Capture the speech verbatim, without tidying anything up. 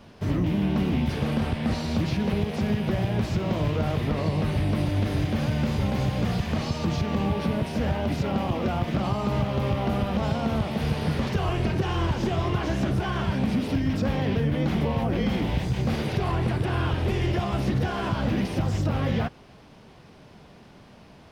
Już ludzie wiedzą dawno, już może serce dawno. Kto i tak da, że on nasze serca, już liczę limit woli. Kto i tak da, i do się da, ich zastaje.